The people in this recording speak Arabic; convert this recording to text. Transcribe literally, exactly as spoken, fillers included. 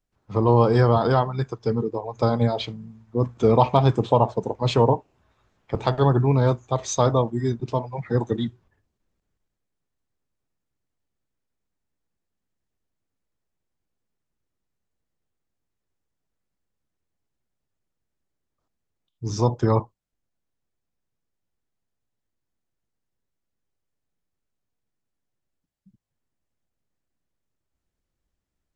فاللي هو ايه ايه يا عم اللي انت بتعمله ده؟ هو انت يعني عشان الواد راح ناحيه الفرح فتروح ماشي وراه؟ كانت حاجه مجنونه. يا انت عارف الصعايده وبيجي بيطلع منهم حاجات غريبه. بالظبط يا.